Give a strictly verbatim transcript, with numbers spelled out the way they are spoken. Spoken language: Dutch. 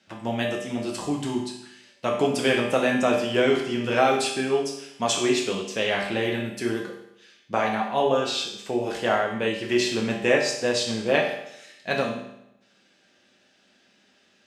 Op het moment dat iemand het goed doet, dan komt er weer een talent uit de jeugd die hem eruit speelt. Mazraoui speelde twee jaar geleden natuurlijk bijna alles. Vorig jaar een beetje wisselen met Dest, Dest nu weg. En dan